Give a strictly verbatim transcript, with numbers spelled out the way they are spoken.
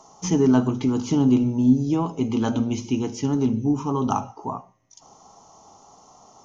della coltivazione del miglio e della domesticazione del bufalo d'acqua.